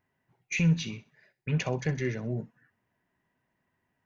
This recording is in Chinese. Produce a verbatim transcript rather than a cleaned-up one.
军籍，明朝政治人物。